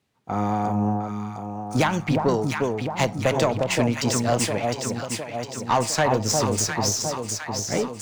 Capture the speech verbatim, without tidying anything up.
uh, young people had better opportunities elsewhere, outside of the civil service, right?